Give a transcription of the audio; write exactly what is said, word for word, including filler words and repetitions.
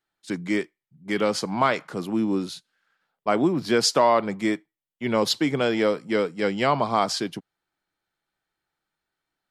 to get get us a mic because we was like we was just starting to get, you know, speaking of your your your Yamaha situation.